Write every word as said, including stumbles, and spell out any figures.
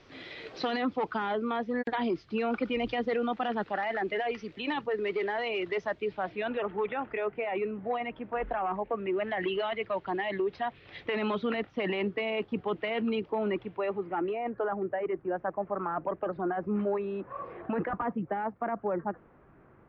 son enfocadas más en la gestión que tiene que hacer uno para sacar adelante la disciplina, pues me llena de, de satisfacción, de orgullo. Creo que hay un buen equipo de trabajo conmigo en la Liga Vallecaucana de Lucha. Tenemos un excelente equipo técnico, un equipo de juzgamiento. La junta directiva está conformada por personas muy, muy capacitadas para poder sacar